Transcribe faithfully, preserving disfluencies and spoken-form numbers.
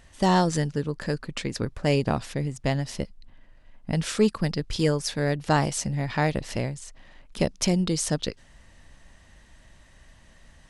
Thousand little coquetries were played off for his benefit, and frequent appeals for advice in her heart affairs kept tender subjects